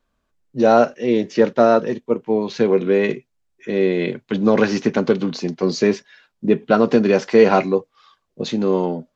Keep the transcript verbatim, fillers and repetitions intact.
Ya eh, en cierta edad el cuerpo se vuelve, eh, pues no resiste tanto el dulce, entonces de plano tendrías que dejarlo, o si no